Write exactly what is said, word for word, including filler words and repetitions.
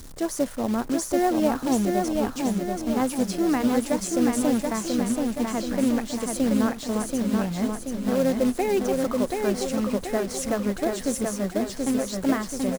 Joseph Wilmot was thoroughly at home with his patron, and as the two men were dressed in the same fashion and had pretty much the same nonchalance of manner, it would have been very difficult for a stranger to have discovered which was the servant and which the master.